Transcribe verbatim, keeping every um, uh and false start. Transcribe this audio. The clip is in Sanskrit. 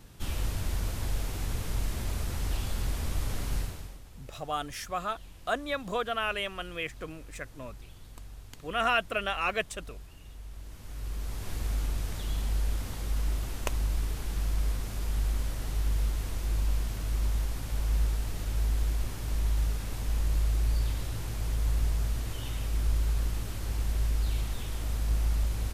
भवान् श्वः अन्यं भोजनालयम् अन्वेष्टुं शक्नोति। पुनः अत्र न आगच्छतु।